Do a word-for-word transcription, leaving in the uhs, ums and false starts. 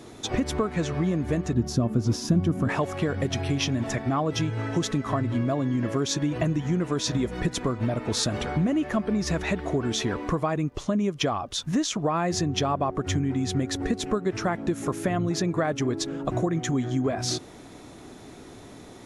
Pittsburgh has reinvented itself as a center for healthcare, education, and technology, hosting Carnegie Mellon University and the University of Pittsburgh Medical Center. Many companies have headquarters here, providing plenty of jobs. This rise in job opportunities makes Pittsburgh attractive for families and graduates, according to a U S